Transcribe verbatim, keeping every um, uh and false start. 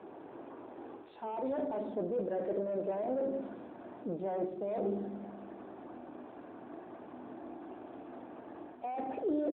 क्षारीय अशुद्धि ब्रैकेट में जाएंगे, जैसे एफ ई